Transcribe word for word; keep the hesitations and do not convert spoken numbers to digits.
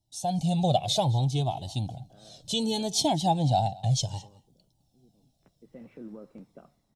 三天不打上房揭瓦的性格。今天呢，恰恰问小爱，哎，小爱。